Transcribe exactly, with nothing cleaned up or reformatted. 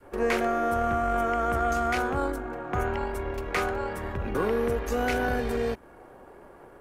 Bhopal.